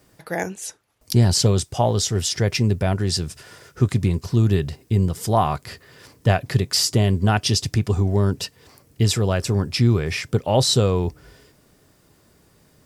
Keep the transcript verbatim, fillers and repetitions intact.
backgrounds. Yeah, so as Paul is sort of stretching the boundaries of who could be included in the flock, that could extend not just to people who weren't Israelites or weren't Jewish, but also